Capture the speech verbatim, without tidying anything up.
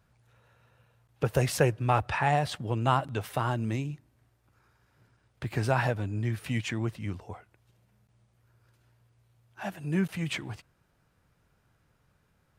But they say, my past will not define me because I have a new future with you, Lord. I have a new future with you.